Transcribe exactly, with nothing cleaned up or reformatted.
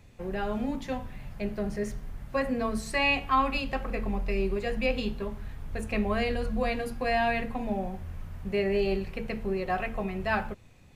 Ha durado mucho, entonces pues no sé ahorita, porque como te digo ya es viejito, pues qué modelos buenos puede haber como de Dell que te pudiera recomendar.